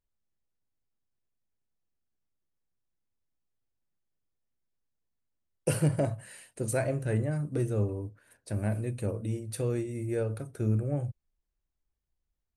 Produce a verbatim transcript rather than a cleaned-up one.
Thực ra em thấy nhá, bây giờ chẳng hạn như kiểu đi chơi ờ, các thứ đúng không?